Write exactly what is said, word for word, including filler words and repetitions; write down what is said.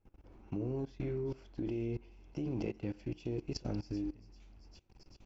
Most youths today think that their future is uncertain.